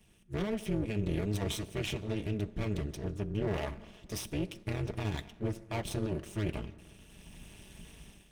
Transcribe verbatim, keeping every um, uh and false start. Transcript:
Very few Indians are sufficiently independent of the Bureau to speak and act with absolute freedom.